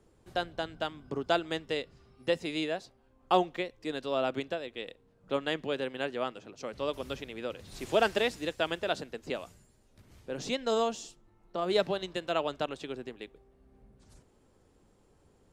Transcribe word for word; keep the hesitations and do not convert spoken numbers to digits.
tan, tan, tan brutalmente decididas, aunque tiene toda la pinta de que Cloud nine puede terminar llevándoselo, sobre todo con dos inhibidores. Si fueran tres, directamente la sentenciaba. Pero siendo dos, todavía pueden intentar aguantar los chicos de Team Liquid.